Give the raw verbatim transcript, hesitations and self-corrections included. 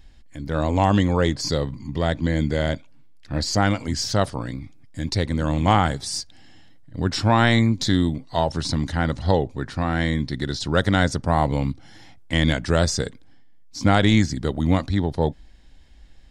And there are alarming rates of black men that are silently suffering and taking their own lives. And we're trying to offer some kind of hope. We're trying to get us to recognize the problem and address it. It's not easy, but we want people, folks,